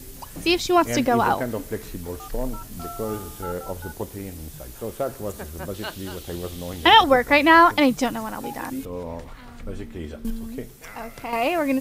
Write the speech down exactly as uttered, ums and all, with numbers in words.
See if she wants and to go out. Kind of flexible stone because uh, of the protein inside. So that was basically what I was knowing. I'm at work right now, and I don't know when I'll be done. So basically that. Okay. Okay, we're gonna